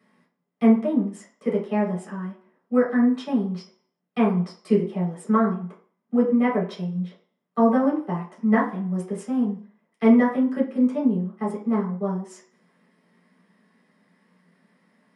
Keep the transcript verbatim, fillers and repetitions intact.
And things, to the careless eye, were unchanged, and to the careless mind, would never change, although in fact nothing was the same, and nothing could continue as it now was.